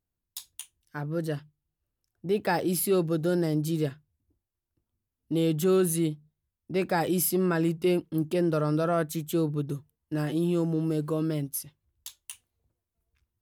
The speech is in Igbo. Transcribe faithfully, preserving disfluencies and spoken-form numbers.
Abuja, dịka isi obodo Naịjirịa, na-eje ozi dịka isi mmalite nke ndọrọndọrọ ọchịchị obodo na ihe omume gọọmentị.